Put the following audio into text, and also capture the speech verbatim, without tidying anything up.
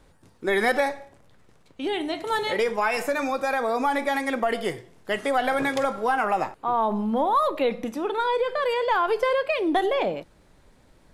എഴുന്നേറ്റേ എടി വയസ്സിന് മൂത്തവരെ ബഹുമാനിക്കാണെങ്കിലും പഠിക്ക്. കെട്ടി വല്ലവനും കൂടെ പോവാനുള്ളതാ. അമ്മോ കെട്ടിച്ചു വിടുന്ന കാര്യമൊക്കെ അറിയാലോ. ആ വിചാരമൊക്കെ ഉണ്ടല്ലേ.